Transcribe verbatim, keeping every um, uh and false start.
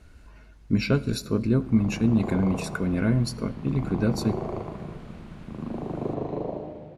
Вмешательство для уменьшения экономического неравенства и ликвидации